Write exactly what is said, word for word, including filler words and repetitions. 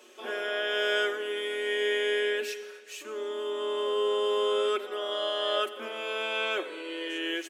perish, should not perish,